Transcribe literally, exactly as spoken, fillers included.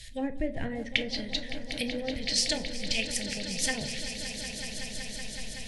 Wartbur's eyes glittered, and he wanted to stop and take some for himself.